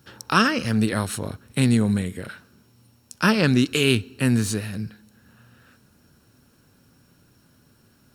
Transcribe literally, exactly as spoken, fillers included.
I am the Alpha and the Omega. I am the A and the Z.